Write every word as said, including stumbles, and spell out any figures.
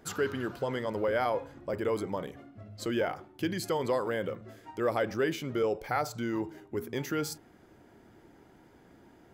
scraping your plumbing on the way out like it owes it money. So yeah, kidney stones aren't random. They're a hydration bill past due with interest.